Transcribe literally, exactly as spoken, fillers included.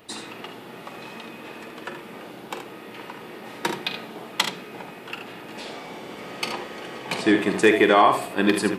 So you can take it off, and it's important